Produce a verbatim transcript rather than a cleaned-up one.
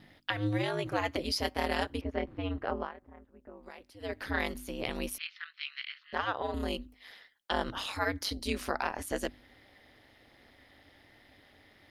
I'm really glad that you set that up, because I think a lot of times we go right to their currency and we say something that is not only um, hard to do for us as a